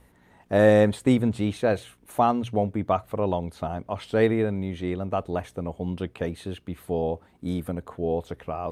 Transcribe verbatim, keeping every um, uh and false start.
Um, Stephen G says, fans won't be back for a long time. Australia and New Zealand had less than one hundred cases before even a quarter crowd